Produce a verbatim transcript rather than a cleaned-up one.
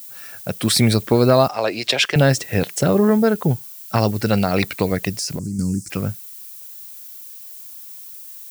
A tu si mi zodpovedala, ale je ťažké nájsť herca v Ružomberku? Alebo teda na Liptove, keď sa bavíme o Liptove?